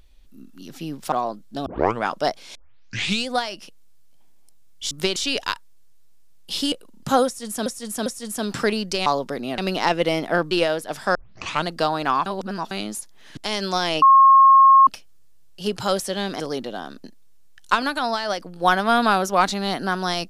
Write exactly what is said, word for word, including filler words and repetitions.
if you all know what I'm talking about, but he like, she, he posted some, posted some, posted some pretty damn all Britney, I mean, evident or videos of her kind of going off in the face, and like, he posted them and deleted them. I'm not gonna lie, like one of them, I was watching it and I'm like,